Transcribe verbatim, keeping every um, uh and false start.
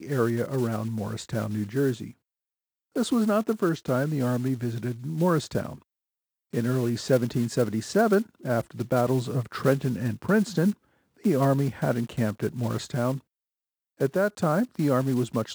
area around Morristown, New Jersey. This was not the first time the Army visited Morristown. In early seventeen seventy-seven, after the battles of Trenton and Princeton, the Army had encamped at Morristown. At that time, the Army was much